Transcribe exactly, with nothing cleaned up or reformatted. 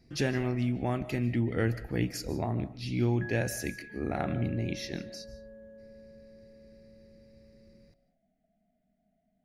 Generally, one can do earthquakes along geodesic laminations.